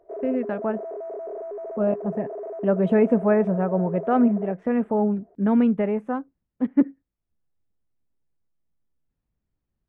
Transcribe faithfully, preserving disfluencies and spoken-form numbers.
Sí, sí, tal cual. Pues, o sea, lo que yo hice fue eso, o sea, como que todas mis interacciones fue un no me interesa.